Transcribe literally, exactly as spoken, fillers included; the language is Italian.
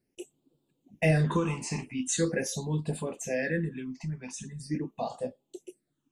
È ancora in servizio presso molte forze aeree nelle ultime versioni sviluppate.